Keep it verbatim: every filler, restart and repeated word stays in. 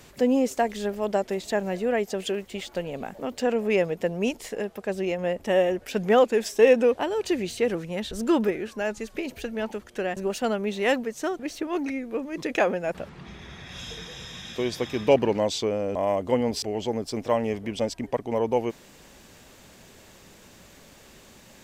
To nie jest tak, że woda to jest czarna dziura i co wrzucisz, to nie ma. No, czarowujemy ten mit, pokazujemy te przedmioty wstydu, ale oczywiście również zguby. Już nawet jest pięć przedmiotów, które zgłoszono mi, że jakby co, byście mogli, bo my czekamy na to. To jest takie dobro nasze, a Goniądz położony centralnie w Biebrzańskim Parku Narodowym.